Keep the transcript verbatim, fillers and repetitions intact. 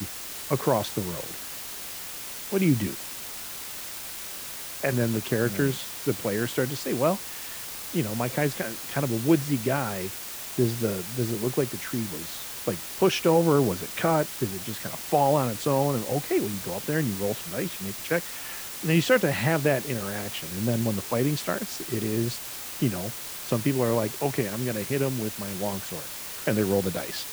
across the road. What do you do? And then the characters, mm. the players start to say, well, you know, my guy's kind of, kind of a woodsy guy. Does the does it look like the tree was like pushed over? Was it cut? Did it just kind of fall on its own? And okay, well, you go up there and you roll some dice, you make a check. And then you start to have that interaction. And then when the fighting starts, it is, you know, some people are like, okay, I'm going to hit him with my longsword. And they roll the dice.